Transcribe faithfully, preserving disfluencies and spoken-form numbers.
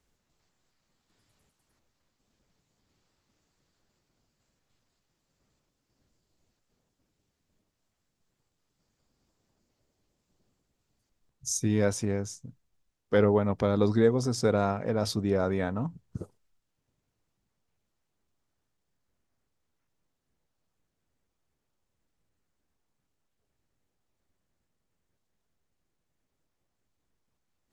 Sí, así es. Pero bueno, para los griegos eso era, era su día a día, ¿no?